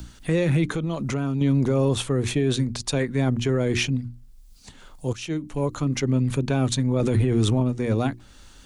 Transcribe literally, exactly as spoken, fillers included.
Here he could not drown young girls for refusing to take the abjuration, or shoot poor countrymen for doubting whether he was one of the elect.